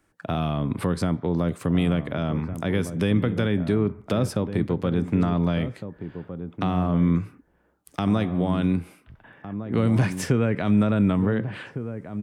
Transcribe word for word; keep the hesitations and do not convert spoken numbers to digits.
Um, for example, like for me, like um, example, I guess like the impact me, that I do uh, does help people, but it's not like people, but it's not um, like, I'm like um, one. I'm like going one, back to like I'm not a number. To like I'm